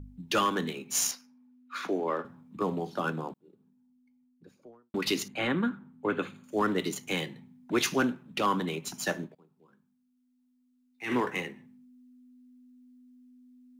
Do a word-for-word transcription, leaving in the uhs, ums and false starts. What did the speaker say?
dominates for bromothiamine? The form which is M or the form that is N? Which one dominates at seven point one? M or N?